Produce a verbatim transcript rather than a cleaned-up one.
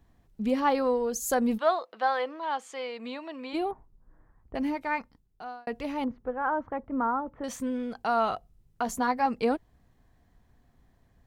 Vi har jo, som I ved, været inde og se Mew Men Mew den her gang. Og det har inspireret os rigtig meget til sådan at, at snakke om evner.